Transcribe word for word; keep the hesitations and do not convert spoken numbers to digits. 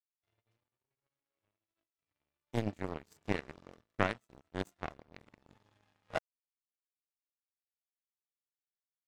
Enjoy scary low prices this Halloween.